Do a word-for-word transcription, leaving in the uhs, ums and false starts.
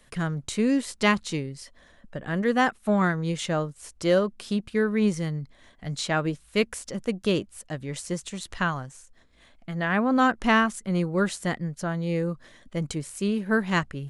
come two statues, but under that form you shall still keep your reason, and shall be fixed at the gates of your sister's palace. And I will not pass any worse sentence on you than to see her happy.